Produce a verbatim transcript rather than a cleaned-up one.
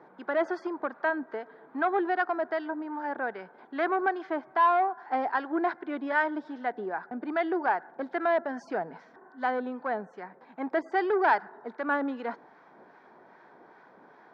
Y para eso es importante no volver a cometer los mismos errores. Le hemos manifestado eh, algunas prioridades legislativas. En primer lugar, el tema de pensiones, la delincuencia. En tercer lugar, el tema de migración.